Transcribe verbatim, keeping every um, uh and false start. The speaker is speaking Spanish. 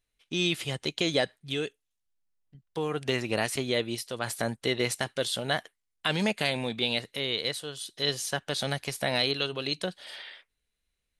Y fíjate que ya yo, por desgracia, ya he visto bastante de estas personas. A mí me caen muy bien es- eh, esos, esas personas que están ahí, los bolitos,